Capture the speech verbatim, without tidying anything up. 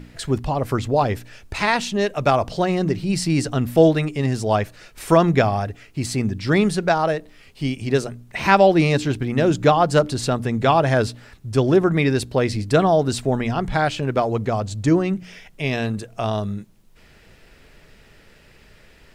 with Potiphar's wife, passionate about a plan that he sees unfolding in his life from God. He's seen the dreams about it. He, he doesn't have all the answers, but he knows God's up to something. God has delivered me to this place. He's done all of this for me. I'm passionate about what God's doing. And um,